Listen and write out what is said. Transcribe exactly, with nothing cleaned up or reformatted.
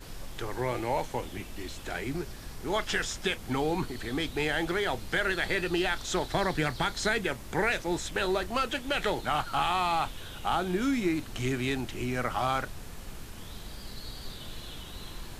To run off on me this time. Watch your step, gnome. If you make me angry, I'll bury the head of me axe so far up your backside your breath will smell like magic metal. Aha! I knew you'd give in to your heart.